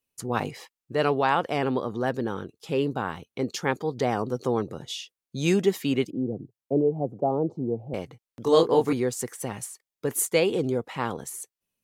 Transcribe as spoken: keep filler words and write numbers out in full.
wife. Then a wild animal of Lebanon came by and trampled down the thorn bush. You defeated Edom, and it has gone to your head. Gloat over your success, but stay in your palace.